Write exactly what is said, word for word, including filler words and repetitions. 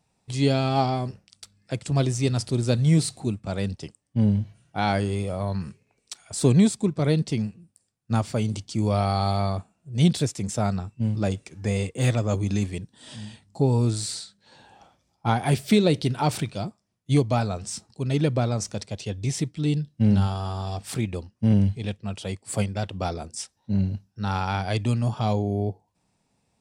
juu ya like tumalizie na stories za new school parenting. Mm. I um so new school parenting na find ikiwa ni interesting sana, mm. like the era that we live in, because mm. I, I feel like in Africa your balance, kuna ile balance katikati ya discipline mm. na freedom, mm. ile tunatry to find that balance, mm. na I don't know how